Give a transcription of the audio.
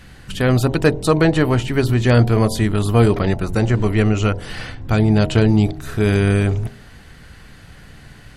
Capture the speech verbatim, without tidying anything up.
Chciałem zapytać, co będzie właściwie z Wydziałem Promocji i Rozwoju, panie prezydencie, bo wiemy, że pani naczelnik